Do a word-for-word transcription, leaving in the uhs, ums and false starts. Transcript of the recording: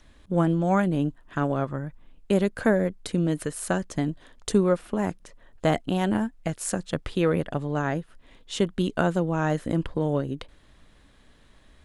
One morning, however, it occurred to Missus Sutton to reflect that Anna, at such a period of life, should be otherwise employed.